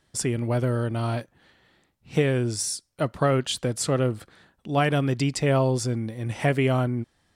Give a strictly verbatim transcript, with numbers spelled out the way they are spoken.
and whether or not his approach that's sort of light on the details and, and heavy on